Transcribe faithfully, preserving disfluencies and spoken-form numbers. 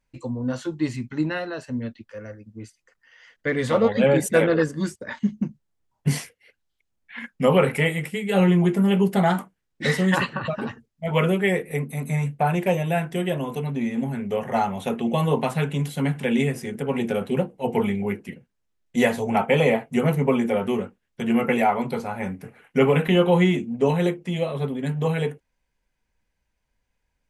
como una subdisciplina de la semiótica, de la lingüística. Pero eso no, a los lingüistas no les gusta. No, pero es que, es que a los lingüistas no les gusta nada. Eso dice. Me acuerdo que en, en, en Hispánica, allá en la Antioquia, nosotros nos dividimos en dos ramas. O sea, tú cuando pasas el quinto semestre eliges si irte por literatura o por lingüística. Y eso es una pelea. Yo me fui por literatura. Entonces yo me peleaba con toda esa gente. Lo peor es que yo cogí dos electivas, o sea, tú tienes dos electivas